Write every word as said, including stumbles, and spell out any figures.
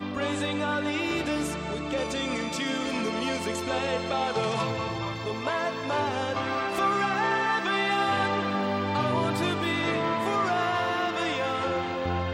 Praising our leaders, we're getting in tune. The music's played by the, the madman. Forever young, I want to be forever young.